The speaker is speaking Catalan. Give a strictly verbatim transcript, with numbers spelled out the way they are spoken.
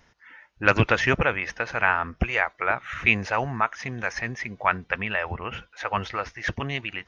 La dotació prevista serà ampliable fins a un màxim de cent cinquanta mil euros segons les disponibilitats